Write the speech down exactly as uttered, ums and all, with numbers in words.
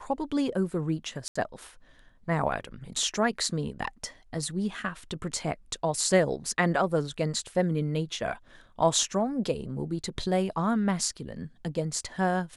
probably overreach herself. Now, Adam, it strikes me that, as we have to protect ourselves and others against feminine nature, our strong game will be to play our masculine against her